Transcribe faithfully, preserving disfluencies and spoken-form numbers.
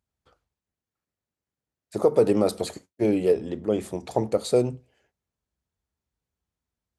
C'est quoi pas des masses? Parce que euh, il y a- les blancs, ils font trente personnes.